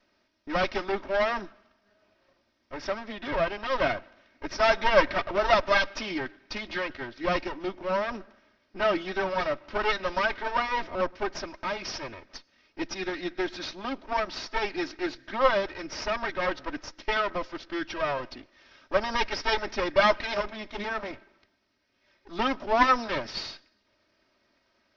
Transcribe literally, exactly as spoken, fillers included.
You like it lukewarm? Oh, some of you do. I didn't know that. It's not good. What about black tea or tea drinkers? Do you like it lukewarm? No, you either want to put it in the microwave or put some ice in it. It's either, there's this lukewarm state is, is good in some regards, but it's terrible for spirituality. Let me make a statement today. Balcony, hope you can hear me. Lukewarmness